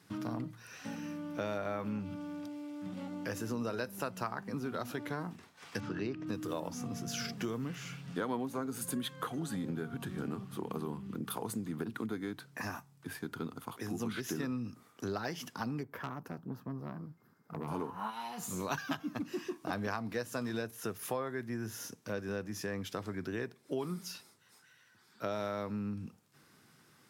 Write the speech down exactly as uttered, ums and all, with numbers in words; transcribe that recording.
haben. Ähm, es ist unser letzter Tag in Südafrika. Es regnet draußen, es ist stürmisch. Ja, man muss sagen, es ist ziemlich cozy in der Hütte hier. Ne? So, also wenn draußen die Welt untergeht, ja. ist hier drin einfach pure Stille. Wir sind so ein bisschen Stille. leicht angekatert, muss man sagen. Aber hallo. Was? Nein, wir haben gestern die letzte Folge dieses, äh, dieser diesjährigen Staffel gedreht und ähm,